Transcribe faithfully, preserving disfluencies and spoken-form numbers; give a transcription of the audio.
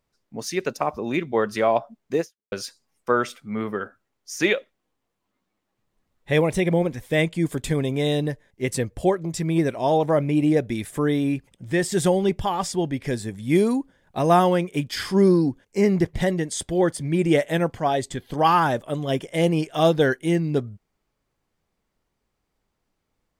We'll see you at the top of the leaderboards, y'all. This was First Mover. See ya. Hey, I want to take a moment to thank you for tuning in. It's important to me that all of our media be free. This is only possible because of you allowing a true independent sports media enterprise to thrive unlike any other in the